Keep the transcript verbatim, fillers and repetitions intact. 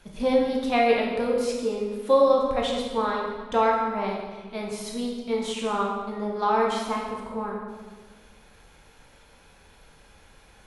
With him he carried a goat skin full of precious wine, dark red, and sweet and strong, and a large sack of corn.